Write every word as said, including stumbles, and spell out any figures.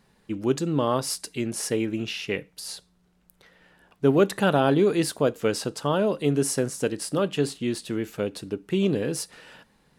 The wooden mast in sailing ships. The word caralho is quite versatile in the sense that it's not just used to refer to the penis,